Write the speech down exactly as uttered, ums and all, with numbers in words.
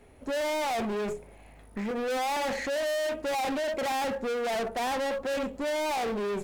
Келись, жмешь, теле тратил, того полькелись.